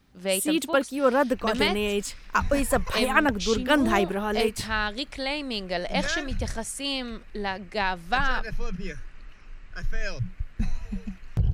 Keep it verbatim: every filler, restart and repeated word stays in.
Seat पर कियो रद्द कऽ देने अछि आ ओहिसँ भयानक दुर्गंध आबि रहल अछि। את הריקליימינג על איך שמתייחסים לגאווה.